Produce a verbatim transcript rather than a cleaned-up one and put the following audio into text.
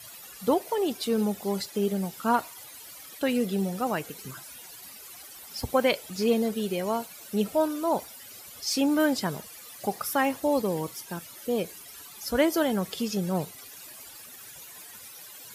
どこに注目をしているのかという疑問が湧いてきます。そこで ジーエヌビー では日本の新聞社の国際報道を使ってそれぞれの記事の